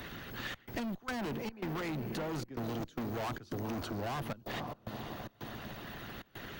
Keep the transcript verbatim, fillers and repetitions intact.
And granted, Amy Ray does get a little too raucous a little too often.